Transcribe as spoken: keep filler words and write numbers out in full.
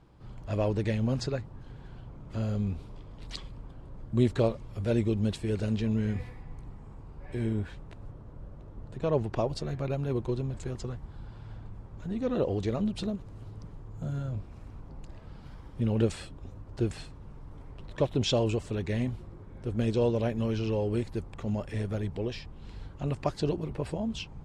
I've out the game on today. Um, we've got a very good midfield engine room who they got overpowered today by them. They were good in midfield today, and you got to hold your hand up to them. Um, you know, they've they've got themselves up for the game. They've made all the right noises all week. They've come out here very bullish, and they've backed it up with a performance.